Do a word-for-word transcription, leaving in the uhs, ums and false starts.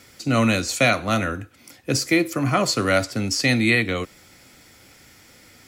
known as Fat Leonard, escaped from house arrest in San Diego